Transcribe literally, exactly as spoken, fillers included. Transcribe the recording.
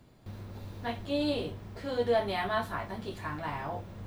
นักกี้คือเดือนนี้มาสายตั้งกี่ครั้งแล้ว